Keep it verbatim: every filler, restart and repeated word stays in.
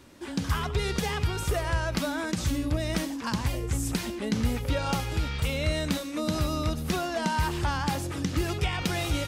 I'll be there for seven chewing ice. And if you're in the mood for lies, you can bring it